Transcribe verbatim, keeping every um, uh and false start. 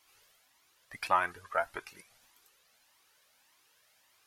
declined rapidly.